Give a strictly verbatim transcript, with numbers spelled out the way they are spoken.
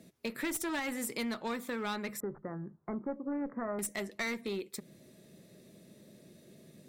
It crystallizes in the orthorhombic system and typically occurs as earthy to